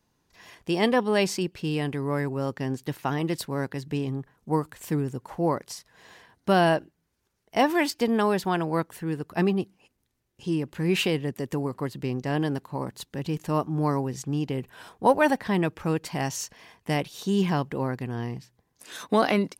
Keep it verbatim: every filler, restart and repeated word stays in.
The N double A C P under Roy Wilkins defined its work as being work through the courts. But Everest didn't always want to work through the... I mean, he, he appreciated that the work was being done in the courts, but he thought more was needed. What were the kind of protests that he helped organize? Well, and